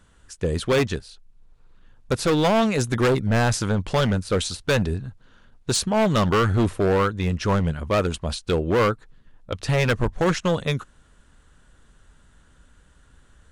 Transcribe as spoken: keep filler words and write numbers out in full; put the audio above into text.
next day's wages. But so long as the great mass of employments are suspended, the small number who for the enjoyment of others must still work obtain a proportional increase